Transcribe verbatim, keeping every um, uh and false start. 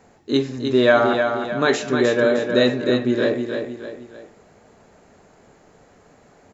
if they are merged together, then it'll be like